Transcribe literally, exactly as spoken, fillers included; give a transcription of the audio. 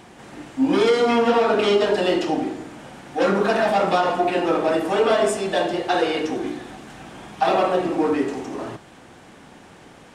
ni ni no ke tan tele tubi wol bu kata far bar fu ken do bari foy ma isi dante ala ye tubi ala barna ki golbe tutura